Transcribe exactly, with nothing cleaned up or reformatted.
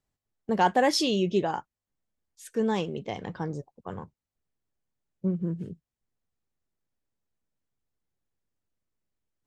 なんか新しい雪が少ないみたいな感じなのかな。うんうんうん。